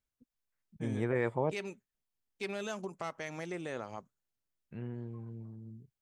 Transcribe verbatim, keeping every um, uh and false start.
อย่างนี้เลยเพราะว่าเกมเกมในเรื่องคุณปาแปงไม่เล่นเลยเหรอครับอืม